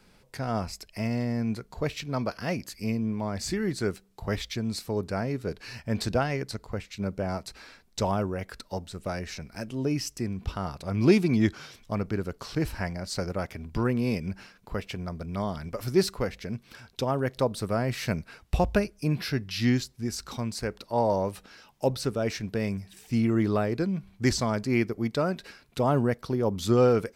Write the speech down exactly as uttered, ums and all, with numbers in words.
Cast and question number eight in my series of questions for David. And today it's a question about direct observation, at least in part. I'm leaving you on a bit of a cliffhanger so that I can bring in question number nine. But for this question, direct observation, Popper introduced this concept of observation being theory-laden, this idea that we don't directly observe